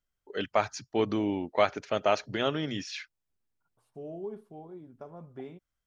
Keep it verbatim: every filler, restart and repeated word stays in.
Ele participou do Quarteto Fantástico bem lá no início. Foi, foi. Ele tava bem.